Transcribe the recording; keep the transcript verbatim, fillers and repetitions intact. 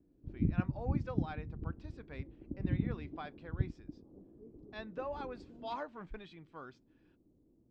and I'm always delighted to participate in their yearly five K races. And though I was far from finishing first,